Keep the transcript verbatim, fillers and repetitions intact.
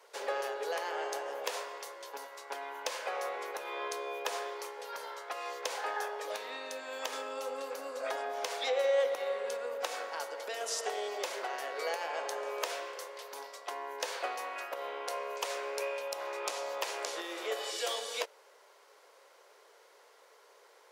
Don't get